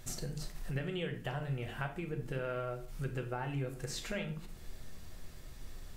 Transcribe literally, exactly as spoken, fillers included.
And then when you're done and you're happy with the with the value of the string,